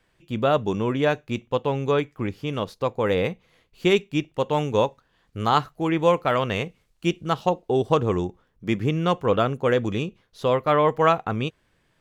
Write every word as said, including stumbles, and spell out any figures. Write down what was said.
কিবা বনৰীয়া কীট-পতংগই কৃষি নষ্ট কৰে, সেই কীট-পতংগক নাশ কৰিবৰ কাৰণে কীটনাশক ঔষধৰো বিভিন্ন প্ৰদান কৰে বুলি চৰকাৰৰ পৰা আমি